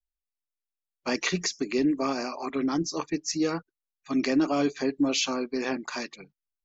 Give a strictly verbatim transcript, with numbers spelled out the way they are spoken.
Bei Kriegsbeginn war er Ordonnanzoffizier von Generalfeldmarschall Wilhelm Keitel.